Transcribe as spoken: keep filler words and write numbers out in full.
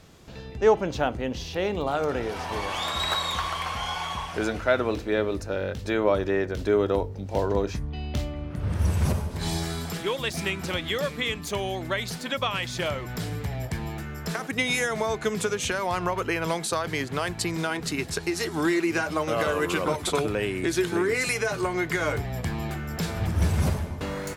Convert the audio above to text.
The Open champion Shane Lowry is here. It was incredible to be able to do what I did and do it up in Portrush. You're listening to the European Tour Race to Dubai show. Happy New Year and welcome to the show. I'm Robert Lee and alongside me is nineteen ninety. It's, is it really that long ago, oh, Richard Boxall? Please, is it please. really that long ago?